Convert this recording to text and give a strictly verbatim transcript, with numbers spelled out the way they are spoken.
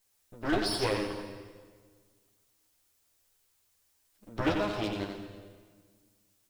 Bleu ciel. Bleu marine.